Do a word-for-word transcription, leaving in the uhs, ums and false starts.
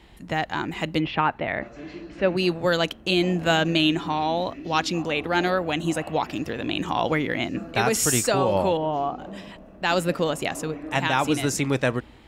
that um, had been shot there. So we were like in the main hall watching Blade Runner when he's like walking through the main hall where you're in. That's it was pretty so cool. cool. That was the coolest. Yeah. So and that was the scene with Edward.